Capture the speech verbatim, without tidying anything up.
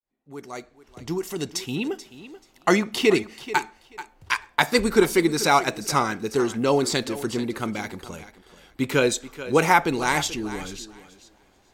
would like do it for the team? Are you kidding? I, I, I think we could have figured this out at the time, that there was no incentive for Jimmy to come back and play. Because what happened last year was